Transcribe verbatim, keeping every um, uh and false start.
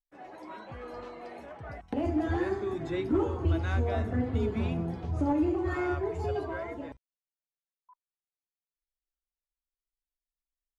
To Jacob Managan T V. So yung mga uh,